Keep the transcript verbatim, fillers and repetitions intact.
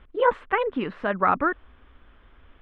"Yes, thank you," said Robert.